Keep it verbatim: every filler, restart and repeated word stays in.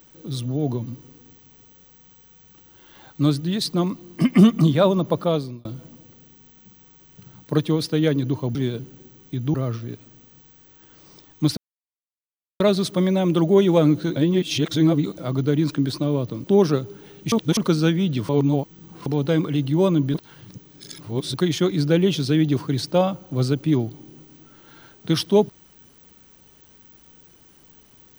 с Богом. Но здесь нам явно показано противостояние Духа Божия и Духа Вражия. Мы сразу вспоминаем другой Евангелие о Гадаринском бесноватом. Тоже, еще только завидев, но обладаем легионом, еще издалече завидев Христа, возопил: «Ты что,